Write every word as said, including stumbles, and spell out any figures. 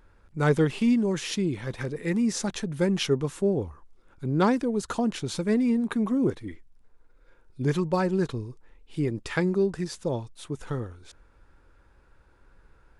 Neither he nor she had had any such adventure before, and neither was conscious of any incongruity. Little by little he entangled his thoughts with hers.